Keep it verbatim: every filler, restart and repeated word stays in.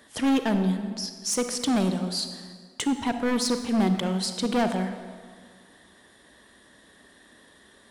three onions, six tomatoes, two peppers or pimentos together.